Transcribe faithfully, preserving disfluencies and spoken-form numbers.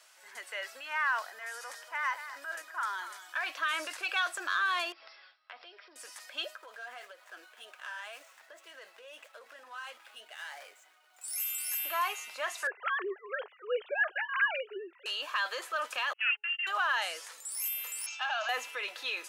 It says meow and their little cat emoticons. All right, time to pick out some eyes. I think since it's pink, we'll go ahead with some pink eyes. Let's do the big, open, wide pink eyes. Guys, just for see how this little cat blue eyes. Oh, that's pretty cute.